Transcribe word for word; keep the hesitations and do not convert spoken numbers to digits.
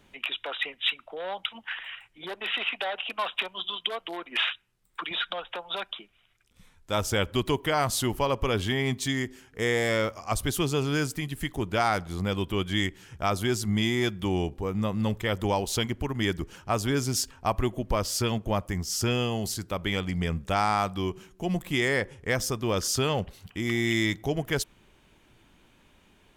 em que os pacientes se encontram e a necessidade que nós temos dos doadores. Por isso que nós estamos aqui. Tá certo. Doutor Cássio, fala pra gente, é, as pessoas às vezes têm dificuldades, né, doutor, de, às vezes, medo, não, não quer doar o sangue por medo. Às vezes, a preocupação com a atenção, se está bem alimentado, como que é essa doação e como que as